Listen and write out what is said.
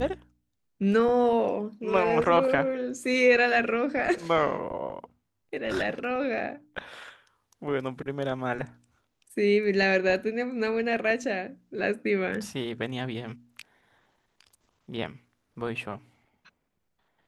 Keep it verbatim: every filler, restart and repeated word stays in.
¿Era? No, no, no, roja. Azul. Sí, era la roja. No. Era la roja. Bueno, primera mala. Sí, la verdad tenía una buena racha. Lástima. Sí, venía bien. Bien, voy yo.